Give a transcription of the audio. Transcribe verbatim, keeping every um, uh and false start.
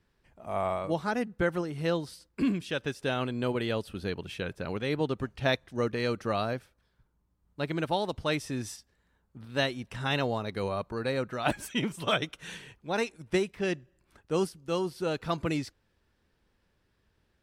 Uh, well, how did Beverly Hills shut this down and nobody else was able to shut it down? Were they able to protect Rodeo Drive? Like, I mean, of all the places that you kind of want to go up, Rodeo Drive seems like why they, they could those those uh, companies